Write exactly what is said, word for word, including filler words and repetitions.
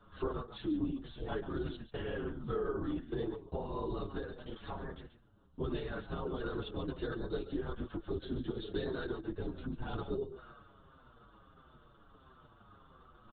For two weeks I bruised everything, all of it. When they asked how when I responded terrible, thank you, happy for folks who enjoy Span. I don't think I'm compatible.